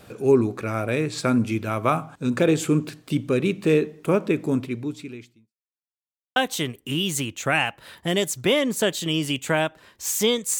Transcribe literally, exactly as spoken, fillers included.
o lucrare, Sanjidava, în care sunt tipărite toate contribuțiile științifice. Such an easy trap, and it's been such an easy trap since